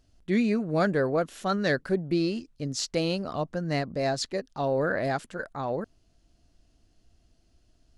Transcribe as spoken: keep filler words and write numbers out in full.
Do you wonder what fun there could be in staying up in that basket hour after hour?